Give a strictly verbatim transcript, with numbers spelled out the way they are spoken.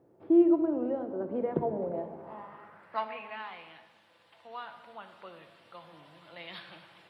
พี่ก็ไม่รู้เรื่องแต่พี่ได้ข้อมูลไงร้องเพลงได้ไงเพราะว่าพวกมันเปิดกระหูอะไรเงี้ย